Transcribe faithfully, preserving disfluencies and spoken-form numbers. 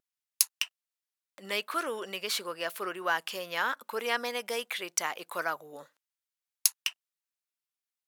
Naikuru nĩ gĩcigo gĩa bũrũri wa Kenya kũrĩa Menengai Crater ĩkoragwo.